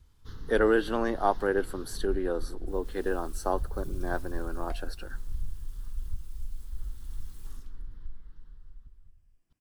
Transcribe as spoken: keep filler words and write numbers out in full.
It originally operated from studios located on South Clinton Avenue in Rochester.